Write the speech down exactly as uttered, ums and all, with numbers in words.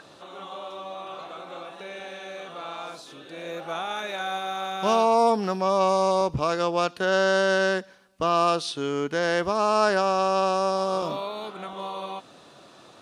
Om Namo Bhagavate Vasudevaya.